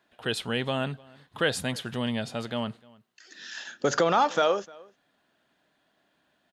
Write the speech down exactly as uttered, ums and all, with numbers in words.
Chris Raybon. Chris, thanks for joining us. How's it going? What's going on, fellas?